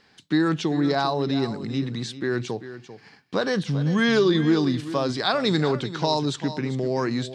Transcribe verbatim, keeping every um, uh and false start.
spiritual reality and that we need to be spiritual. But it's really, really fuzzy. I don't even know what to call this group anymore. It used to